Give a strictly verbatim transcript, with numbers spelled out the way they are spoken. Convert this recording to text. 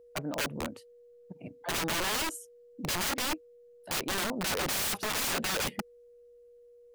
of an old wound. Okay. Are there more ways? There might be. Uh, you know, it's